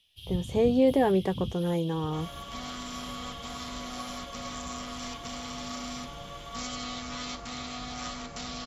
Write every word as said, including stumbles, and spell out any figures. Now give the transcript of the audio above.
でも声優では見たことないな。